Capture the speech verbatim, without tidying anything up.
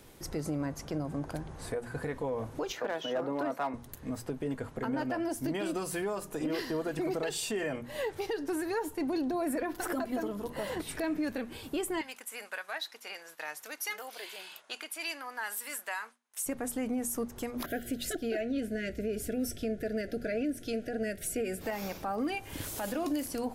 Теперь занимается кино в эм ка. Света Хохрякова. Очень хорошо. Я думаю, она там на ступеньках примерно. Она там на ступеньках. Между звезд и, и вот этих вот расщелин. Между звезд и бульдозером. С компьютером в руках. С компьютером. И с нами Екатерина Барабаш. Екатерина, здравствуйте. Добрый день. Екатерина у нас звезда. Все последние сутки. Практически они знают весь русский интернет, украинский интернет. Все издания полны. Подробности